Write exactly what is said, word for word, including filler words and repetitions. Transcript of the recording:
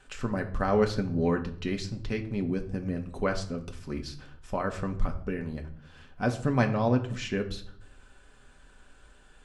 For my prowess in war did Jason take me with him in quest of the fleece, far from Pathbernia. As for my knowledge of ships,